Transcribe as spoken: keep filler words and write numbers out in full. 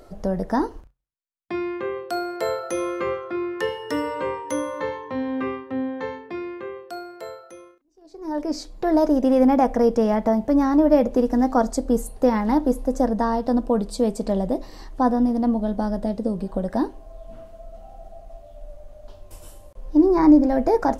എടുക്കാം. നിങ്ങൾക്ക് ഇഷ്ടമുള്ള രീതിയിൽ ഇതിനെ ഡെക്കറേറ്റ് ചെയ്യാം കേട്ടോ. ഇപ്പോൾ ഞാനിവിടെ എടുത്തിരിക്കുന്നത് കുറച്ച് പിസ്തയാണ്. പിസ്ത ചെറുതായിട്ടൊന്ന് പൊടിച്ച് വെച്ചിട്ടുള്ളത്. അപ്പോൾ അതൊന്ന് ഇതിൻ്റെ മുകൾ ഭാഗത്തായിട്ട് തൂക്കി കൊടുക്കാം. ഇനി ഞാൻ ഇതിലോട്ട് കുറച്ച്